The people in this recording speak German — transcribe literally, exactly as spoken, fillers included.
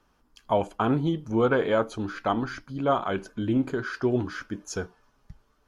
Auf Anhieb wurde er zum Stammspieler als linke Sturmspitze.